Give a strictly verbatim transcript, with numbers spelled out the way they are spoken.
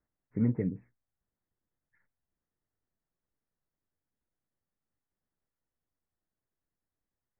¿Sí me entiendes?